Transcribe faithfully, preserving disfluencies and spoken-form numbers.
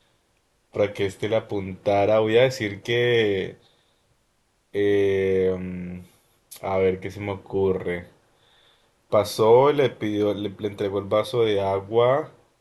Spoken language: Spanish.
para que este le apuntara. Voy a decir que... eh, mm, a ver qué se me ocurre. Pasó, le pidió, le, le entregó el vaso de agua.